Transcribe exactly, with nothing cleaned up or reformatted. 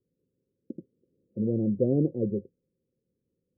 And when I'm done, I just